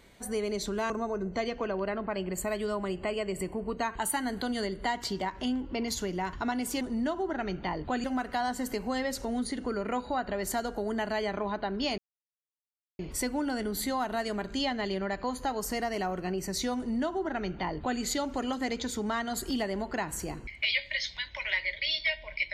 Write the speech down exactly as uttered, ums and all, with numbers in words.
De venezolanos de forma voluntaria colaboraron para ingresar ayuda humanitaria desde Cúcuta a San Antonio del Táchira, en Venezuela. Amanecieron no gubernamental, coalición marcadas este jueves con un círculo rojo atravesado con una raya roja también. Según lo denunció a Radio Martí Ana Leonora Costa, vocera de la organización no gubernamental Coalición por los Derechos Humanos y la Democracia. Ellos presumen por la guerrilla porque